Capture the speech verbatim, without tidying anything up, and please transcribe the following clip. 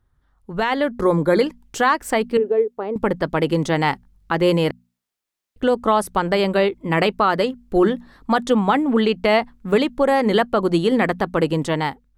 வேலோட்ரோம்களில் track சைக்கிள்கள் பயன்படுத்தப்படுகின்றன, அதே நேரத்தில் சைக்ளோ-கிராஸ் பந்தயங்கள் நடைபாதை, புல் மற்றும் மண் உள்ளிட்ட வெளிப்புற நிலப்பகுதியில் நடத்தப்படுகின்றன.